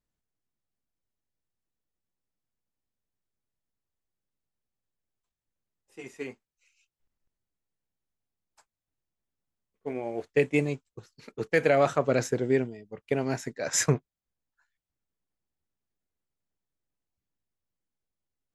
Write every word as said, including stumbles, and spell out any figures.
Sí, sí. Como usted tiene, usted trabaja para servirme, ¿por qué no me hace caso?